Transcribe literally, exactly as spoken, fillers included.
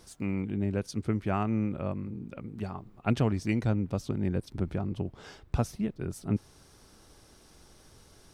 in den letzten fünf Jahren ähm, ja, anschaulich sehen kann, was so in den letzten fünf Jahren so passiert ist. Und